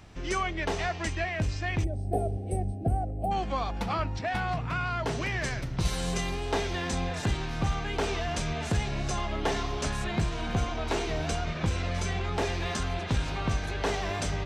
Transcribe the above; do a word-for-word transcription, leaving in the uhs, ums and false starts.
Viewing it every day and say to yourself, it's not over until I win. Sing women, sing for the year, sing for the left, sing for the beer. Sing women, just for today.